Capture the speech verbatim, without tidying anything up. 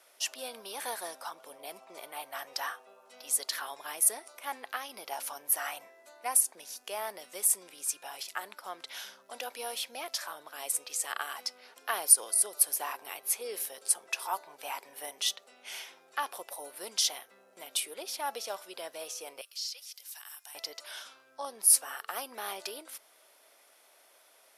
spielen mehrere Komponenten ineinander. Diese Traumreise kann eine davon sein. Lasst mich gerne wissen, wie sie bei euch ankommt und ob ihr euch mehr Traumreisen dieser Art, also sozusagen als Hilfe zum Trockenwerden wünscht. Apropos Wünsche, natürlich habe ich auch wieder welche in der Geschichte verarbeitet, und zwar einmal den